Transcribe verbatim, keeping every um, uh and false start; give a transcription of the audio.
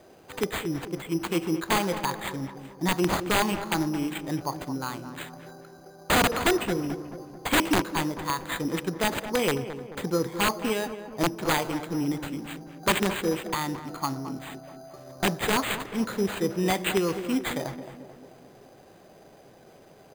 succeed between taking climate action and having strong economies and bottom lines. On the contrary, taking climate action is the best way to build healthier and thriving communities, businesses and economies. A just, inclusive, net zero future